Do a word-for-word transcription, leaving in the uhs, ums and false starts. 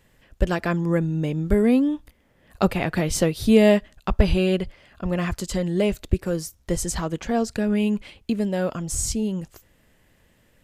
but like I'm remembering, okay, okay, so here up ahead, I'm going to have to turn left because this is how the trail's going, even though I'm seeing th-